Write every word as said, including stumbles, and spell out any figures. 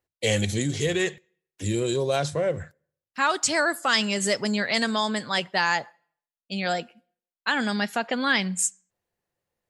And if you hit it, you'll, you'll last forever. How terrifying is it when you're in a moment like that and you're like, I don't know my fucking lines?